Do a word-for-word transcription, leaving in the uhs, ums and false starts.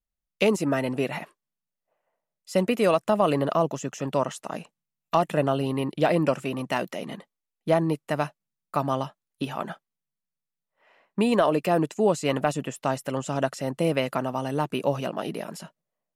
Ensimmäinen virhe. Sen piti olla tavallinen alkusyksyn torstai, adrenaliinin ja endorfiinin täyteinen, jännittävä, kamala, ihana. Miina oli käynyt vuosien väsytystaistelun saadakseen T V-kanavalle läpi ohjelmaideansa.